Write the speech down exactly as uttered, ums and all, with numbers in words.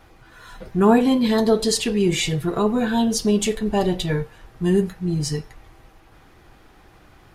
Norlin handled distribution for Oberheim's major competitor, Moog Music.